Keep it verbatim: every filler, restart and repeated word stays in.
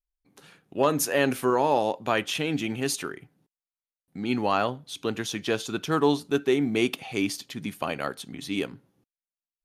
once and for all by changing history. Meanwhile, Splinter suggests to the Turtles that they make haste to the Fine Arts Museum.